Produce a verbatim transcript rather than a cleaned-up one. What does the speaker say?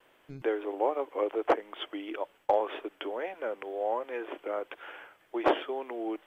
there's a lot of other things we are also doing, and one is that we soon would